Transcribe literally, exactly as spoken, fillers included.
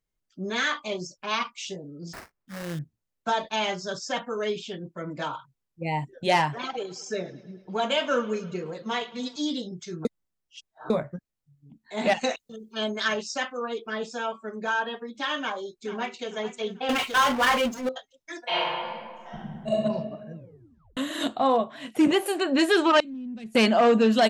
not as actions, mm. but as a separation from God. Yeah, yeah. That is sin. Whatever we do, it might be eating too much. Sure. And, yeah. and I separate myself from God every time I eat too much because I say, damn it, God, why did you let me do that? Oh, see, this is the, this is what I mean by saying, oh, there's like